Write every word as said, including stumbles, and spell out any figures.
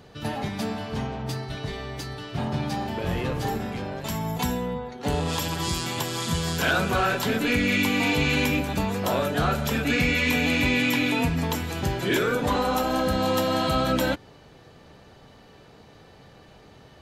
Am I to be or not to be your one?